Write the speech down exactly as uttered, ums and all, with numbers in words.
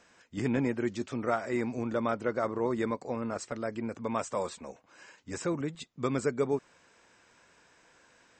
ይህንን የድርጅቱን ራዕይም እውን ለማድረግ አብሮ የመቆምን አስፈላጊነት በማስታወስ ነው። የሰው ልጅ በመዘገበው